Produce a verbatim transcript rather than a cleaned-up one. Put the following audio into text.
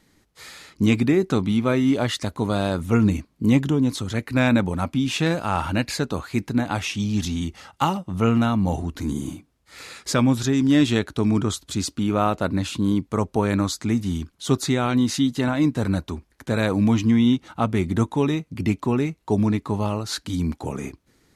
Někdy to bývají až takové vlny. Někdo něco řekne nebo napíše a hned se to chytne a šíří a vlna mohutní. Samozřejmě, že k tomu dost přispívá ta dnešní propojenost lidí, sociální sítě na internetu, které umožňují, aby kdokoliv, kdykoliv komunikoval s kýmkoliv.